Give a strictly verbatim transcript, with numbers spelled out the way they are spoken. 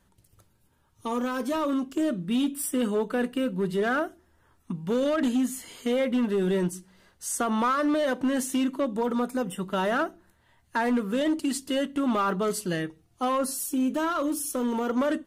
और राजा उनके बीच से होकर के गुजरा। Board his head in reverence, सम्मान में अपने सिर को बोर्ड मतलब झुकाया। And went straight to marble slab, और सीधा उस संगमरमर